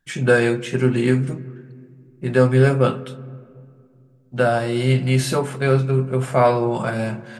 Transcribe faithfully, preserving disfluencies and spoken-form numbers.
Daí eu tiro o livro e daí eu me levanto. Daí nisso eu, eu, eu eu falo. é,